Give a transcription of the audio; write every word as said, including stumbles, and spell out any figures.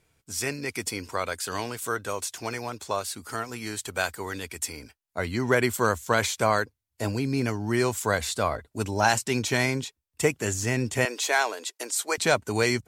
Zyn nicotine products are only for adults twenty-one plus who currently use tobacco or nicotine. Are you ready for a fresh start? And we mean a real fresh start with lasting change. Take the Zyn ten Challenge and switch up the way you've